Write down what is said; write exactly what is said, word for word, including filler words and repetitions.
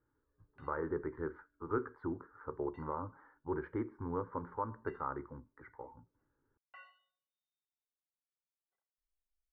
Weil der Begriff Rückzug verboten war, wurde stets nur von Frontbegradigung gesprochen.